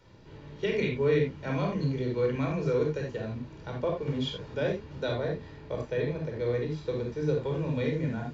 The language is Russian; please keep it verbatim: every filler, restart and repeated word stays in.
Я Григорий, а мама не Григорий, маму зовут Татьяна, а папу Миша. Дай, давай повторим это, говорить, чтобы ты запомнил мои имена.